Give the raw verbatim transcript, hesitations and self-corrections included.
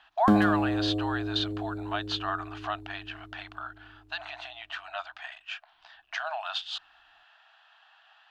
Ordinarily, a story this important might start on the front page of a paper, then continue to another page. Journalists